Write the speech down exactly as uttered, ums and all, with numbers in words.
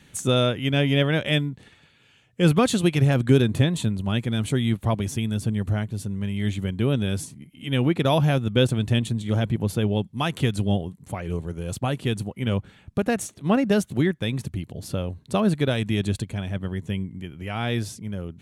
It's, uh, you know, you never know. And as much as we could have good intentions, Mike, and I'm sure you've probably seen this in your practice in many years you've been doing this, you know, we could all have the best of intentions. You'll have people say, well, my kids won't fight over this. My kids won't, you know, but that's money does weird things to people. So it's always a good idea just to kind of have everything, the, the eyes, you know,